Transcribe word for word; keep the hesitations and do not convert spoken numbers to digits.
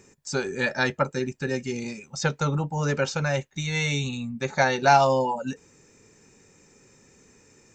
So- eh, hay parte de la historia que un cierto grupo de personas escribe y deja de lado.